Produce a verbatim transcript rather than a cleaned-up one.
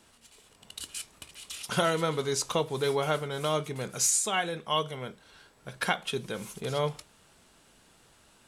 I remember this couple, they were having an argument, a silent argument. I captured them, you know.